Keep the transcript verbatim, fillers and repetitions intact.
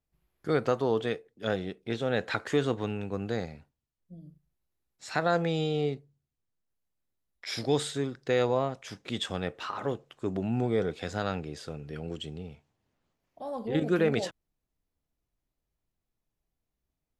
그 나도 어제 야, 예- 예전에 다큐에서 본 건데 음. 사람이 죽었을 때와 죽기 전에 바로 그 몸무게를 계산한 게 있었는데 연구진이 아, 나 그런 거 본 거 같아. 일 그램이